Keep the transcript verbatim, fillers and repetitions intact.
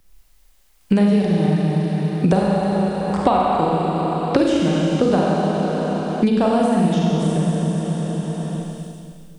Наверное. Да, к парку. Точно туда. Николай замешкался.